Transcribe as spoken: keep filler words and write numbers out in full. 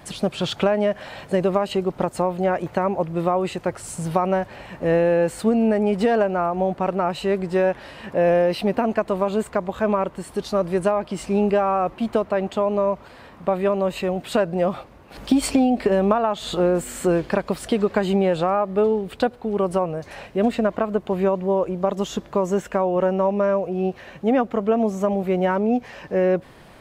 Plastyczne przeszklenie, znajdowała się jego pracownia i tam odbywały się tak zwane e, słynne niedziele na Montparnasse, gdzie e, śmietanka towarzyska, bohema artystyczna odwiedzała Kiesslinga, pito, tańczono, bawiono się przednio. Kießling, malarz z krakowskiego Kazimierza, był w Czepku urodzony. Jemu się naprawdę powiodło i bardzo szybko zyskał renomę i nie miał problemu z zamówieniami.